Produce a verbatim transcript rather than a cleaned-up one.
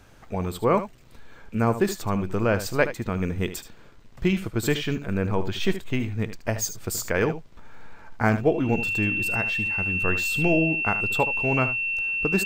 one as well. Now this time with the layer selected, I'm going to hit P for position and then hold the shift key and hit S for scale. And what we want to do is actually have him very small at the top corner, but this